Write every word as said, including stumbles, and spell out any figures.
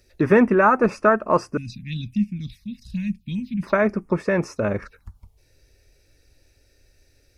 De ventilator start als de relatieve luchtvochtigheid boven de vijftig procent stijgt.